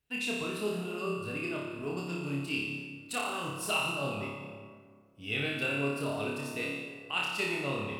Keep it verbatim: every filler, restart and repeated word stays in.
అంతరిక్ష పరిశోధనలో జరిగిన పురోగతుల గురించి చాలా ఉత్సాహంగా ఉంది. ఏమేం జరగవచ్చో ఆలోచిస్తే ఆశ్చర్యంగా ఉంది.